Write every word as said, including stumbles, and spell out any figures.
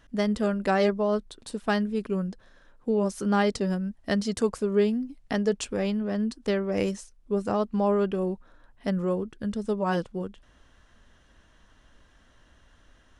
Then turned Geirvald to find Wiglund, who was nigh to him, and he took the ring, and the twain went their ways without more ado, and rode into the wildwood.